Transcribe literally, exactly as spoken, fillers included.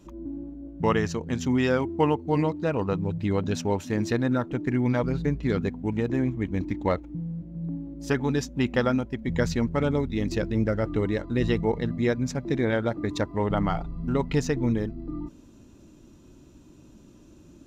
Por eso, en su video Colo Colo aclaró los motivos de su ausencia en el acto tribunal del veintidós de julio de dos mil veinticuatro. Según explica, la notificación para la audiencia de indagatoria le llegó el viernes anterior a la fecha programada, lo que según él